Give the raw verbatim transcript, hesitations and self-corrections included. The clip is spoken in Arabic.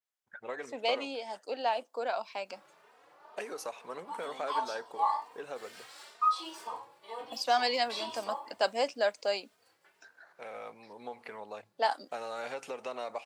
كان راجل في محترم. بالي هتقول لعيب كرة او حاجة. ايوه صح، ما انا ممكن اروح اقابل لعيب كوره. ايه الهبل ده؟ مش فاهمة ليه نابليون. طب ما- طب هتلر طيب. آه م- ممكن والله. لا انا هتلر ده انا